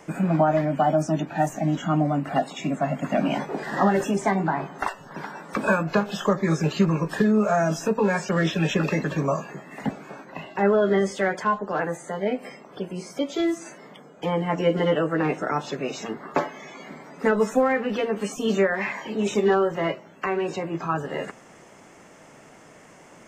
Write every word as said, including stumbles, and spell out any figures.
From the water, your vitals are depressed. Any trauma when cut to treat it for hypothermia. I want a team standing by. Um, Doctor Scorpio's in cubicle two. Uh, simple laceration. It shouldn't take her too long. I will administer a topical anesthetic, give you stitches, and have you admitted overnight for observation. Now, before I begin the procedure, you should know that I'm H I V positive.